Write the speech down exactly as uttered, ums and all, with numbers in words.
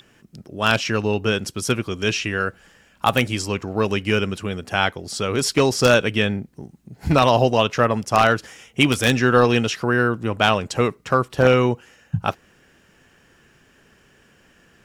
last year a little bit, and specifically this year, I think he's looked really good in between the tackles. So his skill set, again, not a whole lot of tread on the tires. He was injured early in his career, you know, battling to- turf toe. I